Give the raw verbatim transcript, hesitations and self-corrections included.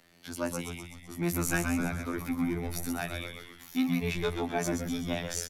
же злодей. Вместо Зайцмана, который фигурировал в сценарии, в фильме речь идет об указе «Yes».